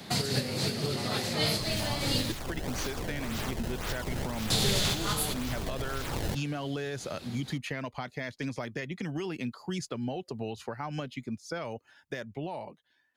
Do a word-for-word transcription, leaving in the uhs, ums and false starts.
Pretty consistent and getting good traffic from Google, and you have other email lists, uh, YouTube channel, podcast, things like that. You can really increase the multiples for how much you can sell that blog.